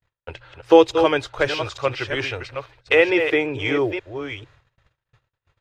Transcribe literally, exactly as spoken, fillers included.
Thoughts, comments, questions, contributions, anything you